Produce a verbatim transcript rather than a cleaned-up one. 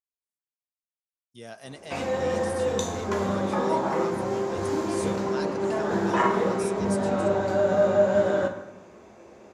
Yeah, and and it leads to a more unprofitable business. So lack of accountability, it's it's twofold.